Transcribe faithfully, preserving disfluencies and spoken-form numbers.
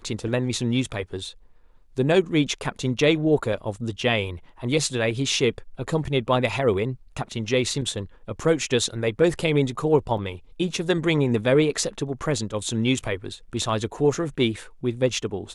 to lend me some newspapers. The note reached Captain J. Walker of the Jane, and yesterday his ship, accompanied by the heroine, Captain J. Simpson, approached us, and they both came in to call upon me, each of them bringing the very acceptable present of some newspapers, besides a quarter of beef with vegetables.